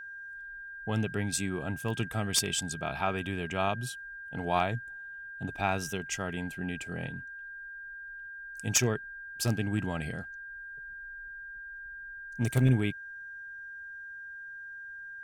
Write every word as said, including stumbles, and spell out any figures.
One that brings you unfiltered conversations about how they do their jobs and why, and the paths they're charting through new terrain. In short, something we'd want to hear. In the coming week,